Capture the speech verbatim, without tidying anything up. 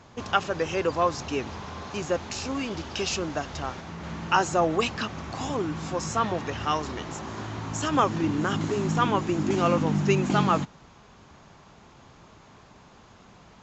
after the head of house game is a true indication that uh, as a wake-up call for some of the housemates. Some have been napping, some have been doing a lot of things, some have